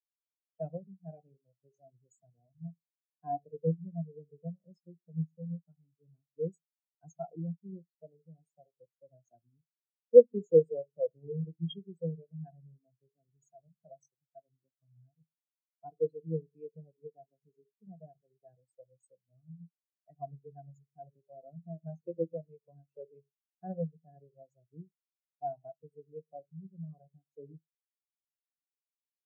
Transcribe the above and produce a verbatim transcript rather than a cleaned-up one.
جواد حرمه مرتضی علیه السلام قدردانی نمایندگان عضو کمیسیون فرهنگی مجلس از فعالیت‌های اجتماعی از طرف اختراع نظری، گفت سزار تابور به ویژه گزاران حرمه مرتضی علیه السلام توسط خدمات هنر، برگزاری عرضه جهادیه در ماه زیتی و درباری در استان سمنان، اقامه نماز طلب باران در مسجد جامع کهنشاهی حرم مطهر رضوی و برگزاری کارگاه مهارت افزایی